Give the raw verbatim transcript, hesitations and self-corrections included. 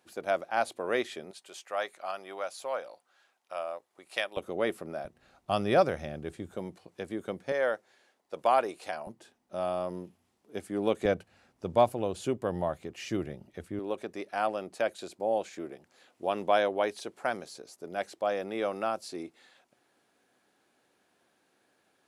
that have aspirations to strike on U S soil. Uh, we can't look away from that. On the other hand, if you, comp if you compare the body count, um, if you look at the Buffalo supermarket shooting, if you look at the Allen, Texas mall shooting, one by a white supremacist, the next by a neo-Nazi,